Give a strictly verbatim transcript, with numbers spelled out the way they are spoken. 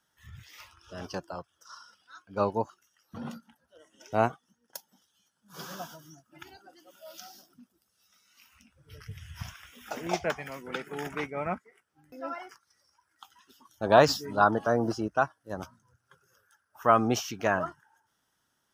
Yan, shout out. Agaw ko. Ha? Kita tinugulay tubig, ano? So guys, dami tayong bisita. Yan. From Michigan.